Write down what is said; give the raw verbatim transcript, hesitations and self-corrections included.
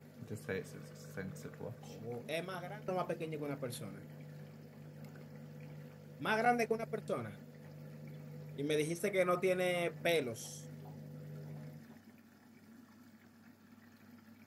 Just say it's a censored watch. Oh, ¿es más grande o más pequeño que una persona? Más grande que una persona. Y me dijiste que no tiene pelos.